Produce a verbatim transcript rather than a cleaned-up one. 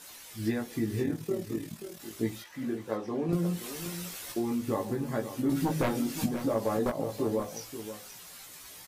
sehr viel Hilfe durch viele Personen und ja, bin halt glücklich, dass es mittlerweile auch sowas